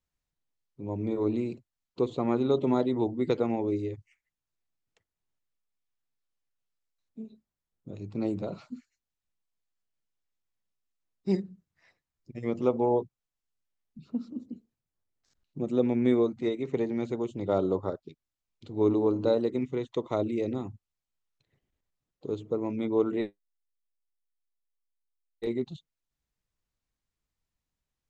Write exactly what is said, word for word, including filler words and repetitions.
तो मम्मी बोली, तो समझ लो तुम्हारी भूख भी खत्म हो गई है। बस इतना ही था। नहीं मतलब वो मतलब मम्मी बोलती है कि फ्रिज में से कुछ निकाल लो खा के। तो गोलू बोलता है लेकिन फ्रिज तो खाली है ना। तो उस पर मम्मी बोल रही है कि तो